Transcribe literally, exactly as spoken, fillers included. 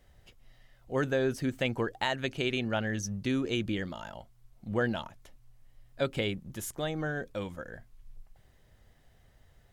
or those who think we're advocating runners do a beer mile. We're not. Okay, disclaimer over.